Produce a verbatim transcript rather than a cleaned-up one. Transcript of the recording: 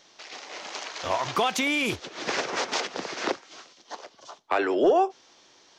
Oh Gotti! Hallo?